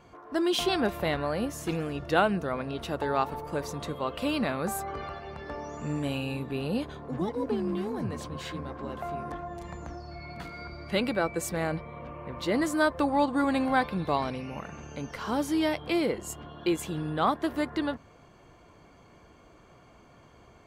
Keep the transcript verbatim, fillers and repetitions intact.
The Mishima family, seemingly done throwing each other off of cliffs into volcanoes. Maybe. What will be new in this Mishima blood feud? Think about this, man. If Jin is not the world-ruining wrecking ball anymore, and Kazuya is, is he not the victim of